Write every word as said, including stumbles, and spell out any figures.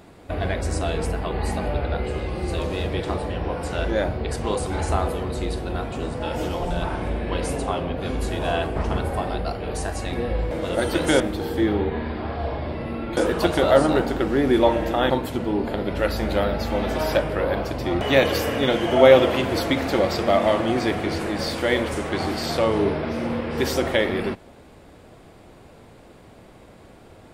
an exercise to help stuff with the naturals. So it'd be, it'd be a chance for me to yeah. explore some of the sounds we want to use for the naturals, but we don't want to waste time with the other two there, trying to find like that little setting. I took them to feel. It took. A, I remember it took a really long time. Comfortable, kind of addressing Giant Swan as a separate entity. Yeah, just you know the, the way other people speak to us about our music is is strange because it's so dislocated.